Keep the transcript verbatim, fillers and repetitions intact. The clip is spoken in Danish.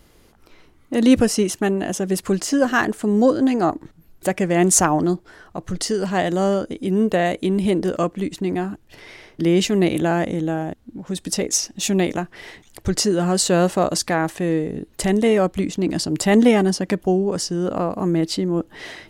Ja, lige præcis. Men altså, hvis politiet har en formodning om, der kan være en savnet, og politiet har allerede inden da indhentet oplysninger, lægejournaler eller hospitalsjournaler. Politiet har også sørget for at skaffe tandlægeoplysninger, som tandlægerne så kan bruge og sidde og, og matche imod.